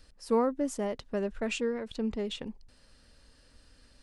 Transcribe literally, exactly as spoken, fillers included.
sore beset by the pressure of temptation.